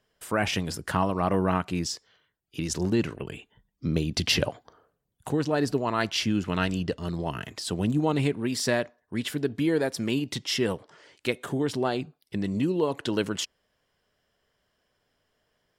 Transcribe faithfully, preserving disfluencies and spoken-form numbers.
refreshing as the Colorado Rockies. It is literally made to chill. Coors Light is the one I choose when I need to unwind. So when you want to hit reset, reach for the beer that's made to chill. Get Coors Light in the new look delivered